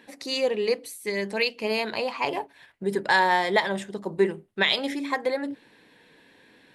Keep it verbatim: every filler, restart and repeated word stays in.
تفكير، لبس، طريقة كلام، اي حاجة بتبقى لا انا مش متقبله، مع ان في لحد ليميت